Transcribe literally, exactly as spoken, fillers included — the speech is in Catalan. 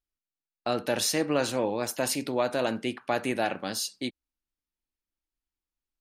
El tercer blasó està situat a l'antic pati d'armes i